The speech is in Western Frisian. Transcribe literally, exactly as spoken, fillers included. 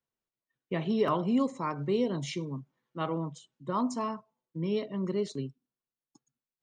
Hja hie al hiel faak bearen sjoen, mar oant dan ta nea in grizzly.